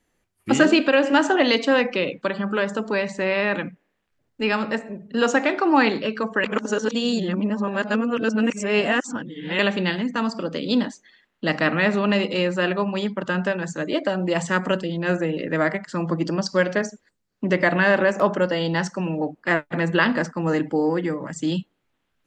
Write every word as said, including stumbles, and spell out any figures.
O sea, sí, Sí, pero es más sobre el hecho de que, por ejemplo, esto puede ser, digamos, es- lo sacan como el eco-friendly, procesos y luminas, matamos los donde seas, a la final necesitamos proteínas. La carne es, una, es algo muy importante de nuestra dieta, ya sea proteínas de, de vaca que son un poquito más fuertes, de carne de res, o proteínas como carnes blancas, como del pollo o así.